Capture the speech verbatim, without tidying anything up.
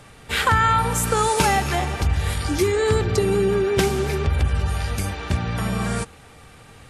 How's the weather? You do.